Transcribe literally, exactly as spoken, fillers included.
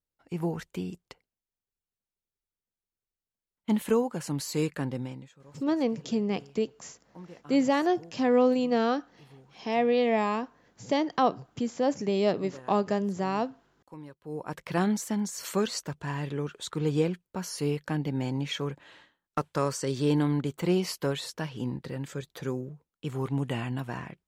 i vår tid. En fråga som sökande människor... In kinetics, designer Carolina Herrera sent out pieces layered with organza. Kom jag på att kransens första pärlor skulle hjälpa sökande människor att ta sig igenom de tre största hindren för tro i vår moderna värld.